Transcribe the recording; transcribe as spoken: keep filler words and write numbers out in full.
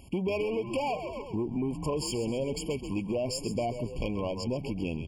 You better look out! Root moved closer and unexpectedly grasped the back of Penrod's neck again.